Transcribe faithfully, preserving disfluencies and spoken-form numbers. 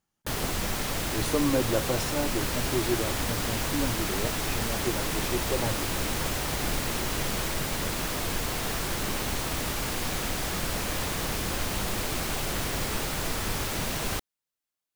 Le sommet de la façade est composé d'un fronton triangulaire surmonté d'un clocher quadrangulaire.